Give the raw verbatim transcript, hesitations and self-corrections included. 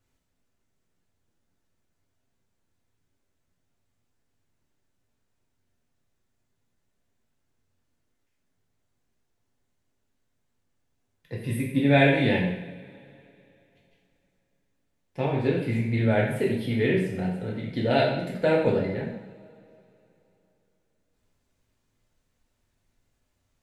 E, fizik biri verdin yani. Tamam canım, fizik bir verdiyse ikiyi verirsin, ben sana. Bir iki daha, bir tık daha kolay ya.